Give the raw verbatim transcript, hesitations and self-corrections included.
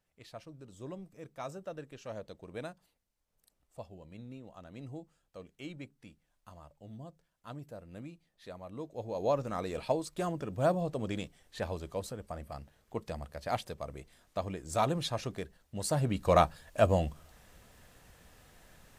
এই শাসকদের জুলুম এর কাজে তাদেরকে সহায়তা করবে না, ফাহুয়া মিন্নি ও আনা মিনহু, তাহলে এই ব্যক্তি আমার উম্মত, আমি তার নবী, সে আমার লোক। ওহুয়া ওয়ারিদুন আলাইহিল হাউজ, কিয়ামতের ভয়াবহতম দিনে সে হাউজে কাউসারে পানি পান করতে আমার কাছে আসতে পারবে। তাহলে জালেম শাসকের মুসাহিবি করা এবং